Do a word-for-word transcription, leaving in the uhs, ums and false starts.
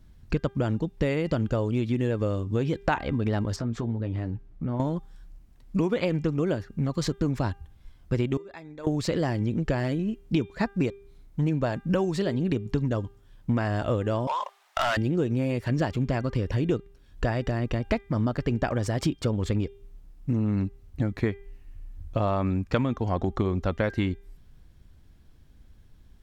cái tập đoàn quốc tế toàn cầu như Unilever với hiện tại mình làm ở Samsung, một ngành hàng nó đối với em tương đối là nó có sự tương phản. Vậy thì đối với anh đâu sẽ là những cái điểm khác biệt, nhưng mà đâu sẽ là những điểm tương đồng mà ở đó à, những người nghe, khán giả chúng ta có thể thấy được cái cái cái cách mà marketing tạo ra giá trị cho một doanh nghiệp. Mm, ok. Um, cảm ơn câu hỏi của Cường. Thật ra thì